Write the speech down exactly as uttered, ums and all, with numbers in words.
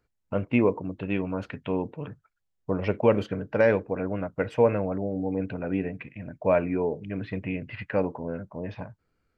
antigua, como te digo, más que todo por, por los recuerdos que me traigo, por alguna persona o algún momento en la vida en que, en la cual yo, yo me siento identificado con, con esa,